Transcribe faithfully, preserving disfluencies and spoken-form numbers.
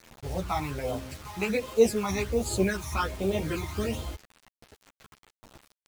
बहुत आने लगा, लेकिन इस मजे को सुनील शेट्टी ने बिल्कुल